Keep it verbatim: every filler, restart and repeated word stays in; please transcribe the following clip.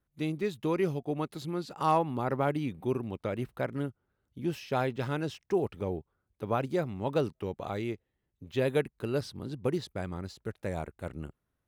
تہنٛدِس دورِ حکوٗمتَس منٛز آو مارواڑی گُر متعارف کرنہٕ، یُس شاہ جہانَس ٹوٹھ گوٚو تہٕ واریٛاہ مۄغل توپہٕ آیہِ جےگڑھ قلعس منٛز بٔڑِس پیمانَس پٮ۪ٹھ تیار کرنہٕ۔